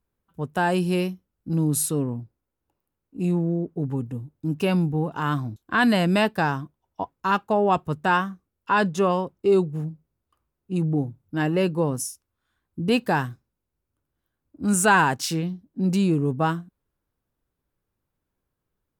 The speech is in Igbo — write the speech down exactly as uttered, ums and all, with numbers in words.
pụta ihe n'usoro iwu obodo nke mbụ ahụ. A na-eme ka akọwapụta ajọ egwu Igbo na Lagos dịka nzaghachi ndị Yoruba